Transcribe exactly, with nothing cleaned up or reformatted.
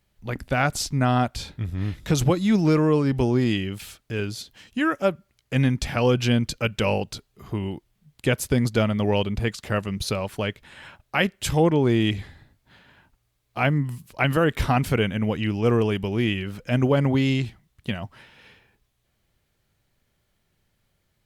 Like, that's not, because mm-hmm. what you literally believe is you're a an intelligent adult who gets things done in the world and takes care of himself. Like, I totally, I'm I'm very confident in what you literally believe. And when we, you know,